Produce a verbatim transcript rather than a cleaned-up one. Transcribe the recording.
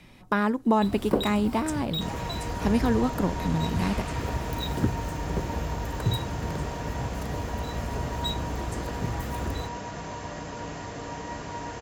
ปาลูกบอลไปไกลๆได้ทำให้เขารู้ว่าโกรธทำอะไรได้แต่